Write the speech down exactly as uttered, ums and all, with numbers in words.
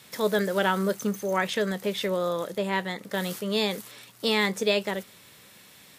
told them that what I'm looking for. I showed them the picture. Well, they haven't got anything in. And today I got a